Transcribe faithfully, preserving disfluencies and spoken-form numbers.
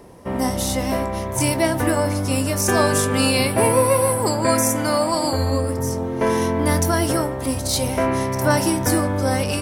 Дышать тебя в легкие, сложные и уснуть на твоем плече, в твоей теплой